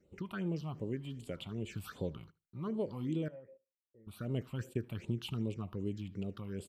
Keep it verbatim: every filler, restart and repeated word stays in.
Tutaj można powiedzieć, zaczęły się schody. No bo o ile same kwestie techniczne można powiedzieć, no to jest